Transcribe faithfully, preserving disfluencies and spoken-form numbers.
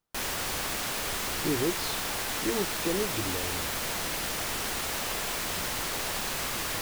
Tidet, yiwet kan i yellan.